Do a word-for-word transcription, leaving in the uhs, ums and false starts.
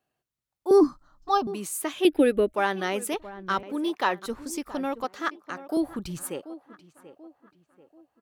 উহ, মই বিশ্বাসেই কৰিব পৰা নাই যে আপুনি কাৰ্যসূচীখনৰ কথা আকৌ সুধিছে।